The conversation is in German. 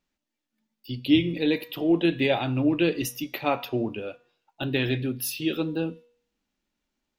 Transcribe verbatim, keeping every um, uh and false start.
Die Gegenelektrode der Anode ist die Kathode, an der reduzierende